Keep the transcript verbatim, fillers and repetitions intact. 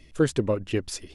First about Gypsy.